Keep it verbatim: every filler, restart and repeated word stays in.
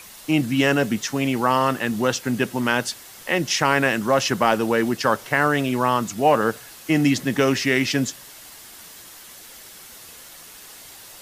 in Vienna between Iran and Western diplomats, and China and Russia, by the way, which are carrying Iran's water in these negotiations.